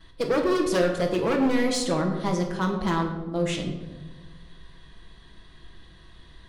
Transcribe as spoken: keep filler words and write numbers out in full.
It will be observed that the ordinary storm has a compound motion.